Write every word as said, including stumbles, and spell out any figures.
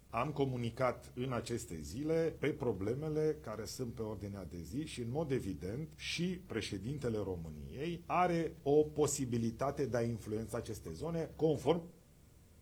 Am comunicat în aceste zile pe problemele care sunt pe ordinea de zi și, în mod evident, și președintele României are o posibilitate de a influența aceste zone conform